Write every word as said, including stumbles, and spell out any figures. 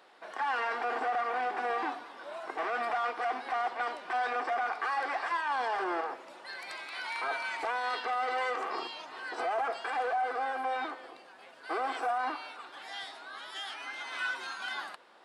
Mundur sarang Widi, gelombang keempat nampaknya sarang Ai Ai. Apakah sarang Ai Ai ini bisa